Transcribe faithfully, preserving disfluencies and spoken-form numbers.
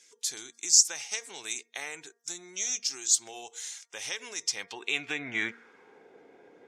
to is the heavenly and the New Jerusalem, or the heavenly temple in the New